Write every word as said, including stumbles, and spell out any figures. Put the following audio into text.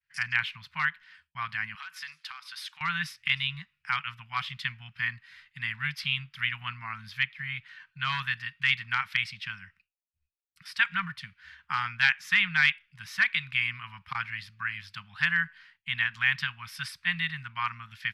At Nationals Park, while Daniel Hudson tossed a scoreless inning out of the Washington bullpen in a routine three to one Marlins victory. No, they did, they did not face each other. Step number two. On that same night, the second game of a Padres-Braves doubleheader in Atlanta was suspended in the bottom of the fifth